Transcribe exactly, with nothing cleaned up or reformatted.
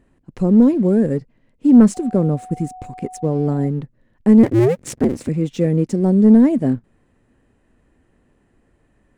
Upon my word, he must have gone off with his pockets well lined, and at no expense for his journey to London either.